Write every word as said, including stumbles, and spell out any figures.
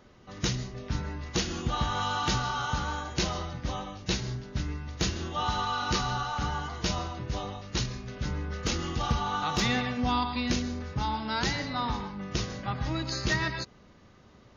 I've been walking all night long, my footsteps